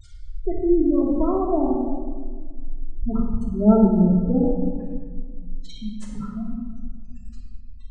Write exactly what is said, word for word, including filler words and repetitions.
to be your father, not to know your death.